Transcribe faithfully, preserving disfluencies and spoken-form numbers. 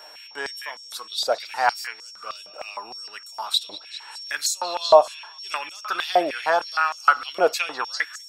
big fumbles in the second half for Redbud uh, really cost them. And so, uh, you know, nothing to hang your head about. I'm, I'm going to tell you right